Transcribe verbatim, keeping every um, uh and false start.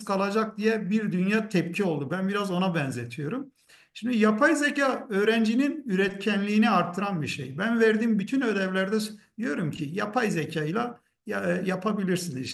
kalacak diye bir dünya tepki oldu. Ben biraz ona benzetiyorum. Şimdi yapay zeka öğrencinin üretkenliğini arttıran bir şey. Ben verdiğim bütün ödevlerde diyorum ki yapay zekayla yapabilirsiniz.